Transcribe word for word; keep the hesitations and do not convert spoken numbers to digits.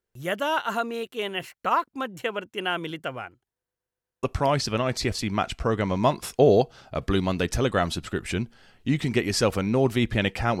यदा अहमेकेन stock मध्यवर्तिना मिलितवान् the price of an I T F C match program a month or a Blue Monday Telegram subscription, you can get yourself a NordVPN account with